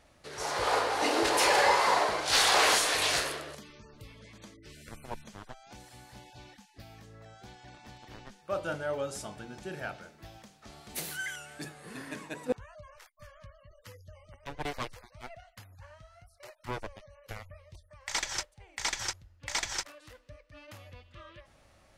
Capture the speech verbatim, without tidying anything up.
But then there was something that did happen.